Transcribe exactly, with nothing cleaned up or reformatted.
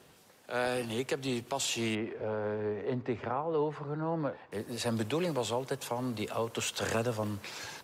Uh, nee, ik heb die passie uh, integraal overgenomen. Zijn bedoeling was altijd van die auto's te redden van